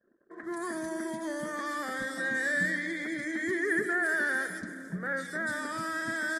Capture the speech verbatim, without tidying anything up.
علينا متاعا